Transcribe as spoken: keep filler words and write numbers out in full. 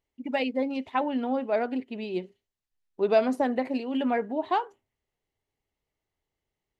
يجي بقى تاني يتحول ان هو يبقى راجل كبير، ويبقى مثلا داخل يقول لمربوحة